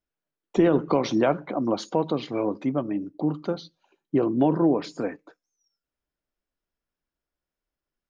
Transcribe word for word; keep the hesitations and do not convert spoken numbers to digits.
Té el cos llarg amb les potes relativament curtes i el morro estret.